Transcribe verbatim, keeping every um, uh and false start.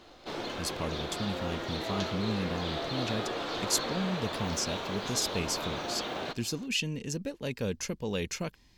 as part of a twenty-five point five million dollars project exploring the concept with the Space Force. Their solution is a bit like a triple A truck